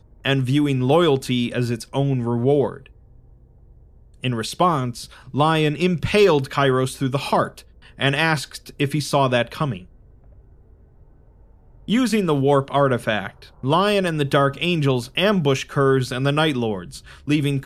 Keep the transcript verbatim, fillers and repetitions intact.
and viewing loyalty as its own reward. In response, Lion impaled Kairos through the heart and asked if he saw that coming. Using the warp artifact, Lion and the Dark Angels ambush Curze and the Night Lords, leaving